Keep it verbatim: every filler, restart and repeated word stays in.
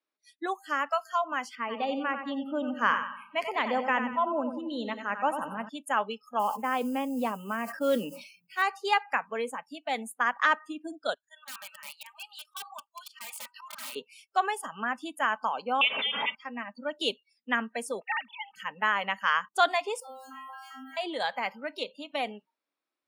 ลูกค้าก็เข้ามาใช้ได้มากยิ่งขึ้นค่ะในขณะเดียวกันข้อมูลที่มีนะคะก็สามารถที่จะวิเคราะห์ได้แม่นยำมากขึ้นถ้าเทียบกับบริษัทที่เป็นสตาร์ทอัพที่เพิ่งเกิดขึ้นมาใหม่ๆยังไม่มีข้อมูลผู้ใช้สักเท่าไหร่ก็ไม่สามารถที่จะต่อยอดพัฒนาธุรกิจนำไปสู่การแข่งขันได้นะคะจนในที่สุดได้เหลือแต่ธุรกิจที่เป็น